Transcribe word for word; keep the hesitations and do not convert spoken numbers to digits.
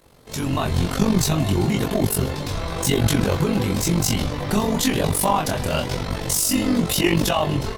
郑迈以铿锵有力的步子，见证着温岭经济高质量发展的新篇章。